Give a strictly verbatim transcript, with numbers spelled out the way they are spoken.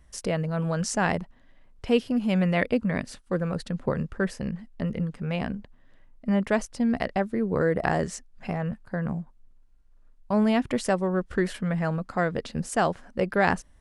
standing on one side, taking him in their ignorance for the most important person and in command, and addressed him at every word as Pan Colonel. Only after several reproofs from Mihail Makarovich himself, they grasped